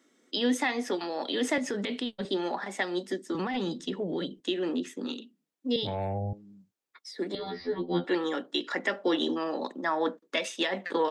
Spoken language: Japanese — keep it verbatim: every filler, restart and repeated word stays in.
有酸素も、有酸素だけの日も挟みつつ、毎日ほぼ行ってるんですね。で、それをすることによって肩こりも治ったし、あとは